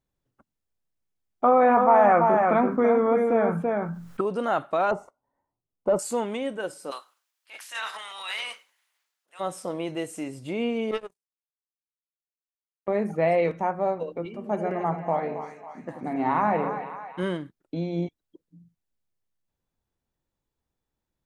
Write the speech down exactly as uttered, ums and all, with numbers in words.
Oi, Oi, Rafael, tudo Rafael, tudo tranquilo e tranquilo e você? você? Tudo na paz? Tá sumida só. O que que você arrumou aí? Deu uma sumida esses dias? Pois é, eu tava, eu tô fazendo uma pós na minha área Hum, e